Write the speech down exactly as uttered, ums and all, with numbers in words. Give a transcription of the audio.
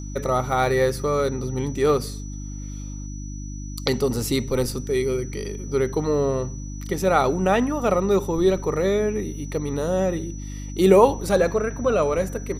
a trabajar y eso en dos mil veintidós. Entonces sí, por eso te digo de que duré como, ¿qué será? Un año agarrando de hobby ir a correr y, y caminar y, y luego salí a correr como a la hora esta que,